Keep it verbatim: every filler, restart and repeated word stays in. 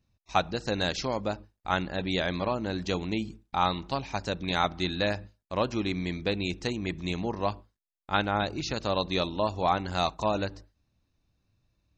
حدثنا شعبة عن أبي عمران الجوني عن طلحة بن عبد الله رجل من بني تيم بن مرة عن عائشة رضي الله عنها قالت: